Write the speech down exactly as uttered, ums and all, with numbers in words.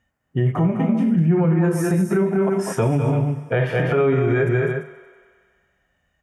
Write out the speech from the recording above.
E como que a gente vive uma vida sem preocupação, não? Acho que talvez